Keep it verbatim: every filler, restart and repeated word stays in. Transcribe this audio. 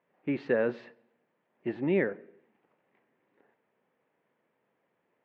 he says, is near.